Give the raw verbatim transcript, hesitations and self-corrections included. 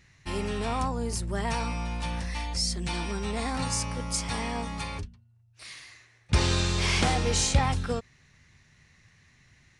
Ain't always well, so no one else could tell. Heavy shackles.